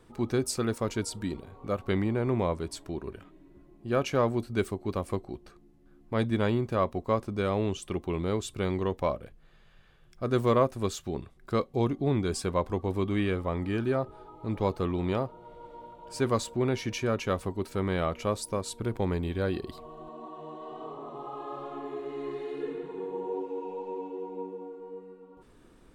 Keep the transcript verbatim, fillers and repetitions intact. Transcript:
Puteți să le faceți bine, dar pe mine nu mă aveți pururea. Ea ce a avut de făcut a făcut. Mai dinainte a apucat de a uns trupul meu spre îngropare. Adevărat vă spun că oriunde se va propovădui Evanghelia, în toată lumea, se va spune și ceea ce a făcut femeia aceasta spre pomenirea ei.